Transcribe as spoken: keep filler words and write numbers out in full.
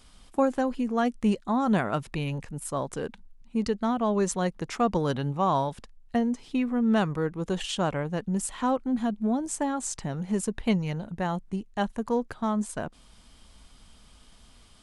For though he liked the honor of being consulted, he did not always like the trouble it involved, and he remembered with a shudder that Miss Houghton had once asked him his opinion about the ethical concept